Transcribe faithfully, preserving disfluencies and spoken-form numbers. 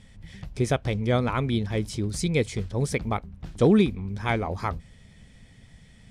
其實平壤冷麵係朝鮮嘅傳統食物，早年唔太流行。